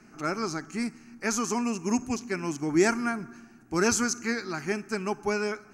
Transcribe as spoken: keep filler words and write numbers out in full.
traerlas aquí. Esos son los grupos que nos gobiernan. Por eso es que la gente no puede